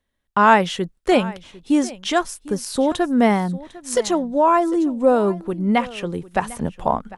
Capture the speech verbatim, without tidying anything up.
I should think he is just the sort of man such a wily rogue would naturally fasten upon.